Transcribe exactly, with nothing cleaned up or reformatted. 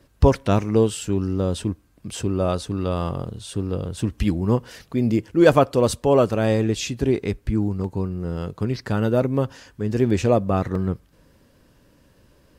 portarlo sul, sul Sulla, sulla, sul, sul P uno. Quindi lui ha fatto la spola tra L C tre e P uno con, con il Canadarm, mentre invece la Barron